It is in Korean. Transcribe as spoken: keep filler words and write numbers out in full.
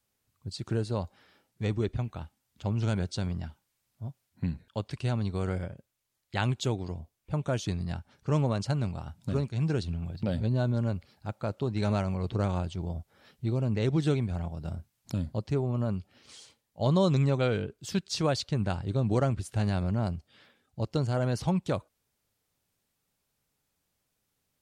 그렇지. 그래서 외부의 평가, 점수가 몇 점이냐, 어? 음. 어떻게 하면 이거를 양적으로 평가할 수 있느냐, 그런 것만 찾는 거야. 그러니까 네. 힘들어지는 거지. 네. 왜냐하면은 아까 또 네가 말한 걸로 돌아가가지고 이거는 내부적인 변화거든. 네. 어떻게 보면은 언어 능력을 수치화시킨다. 이건 뭐랑 비슷하냐면은 어떤 사람의 성격,